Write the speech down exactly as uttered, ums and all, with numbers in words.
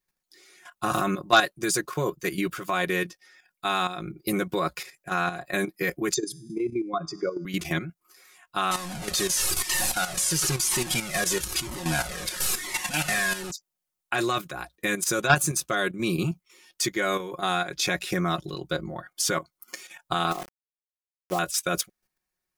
Um, but there's a quote that you provided um, in the book, uh, and it, which has made me want to go read him, um, which is uh, systems thinking as if people mattered. And I love that. And so that's inspired me to go uh, check him out a little bit more. So uh, that's that's